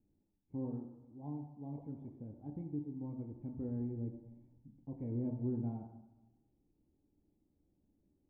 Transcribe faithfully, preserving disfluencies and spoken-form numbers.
for long long term success. I think this is more of like a temporary like, okay, we have we're not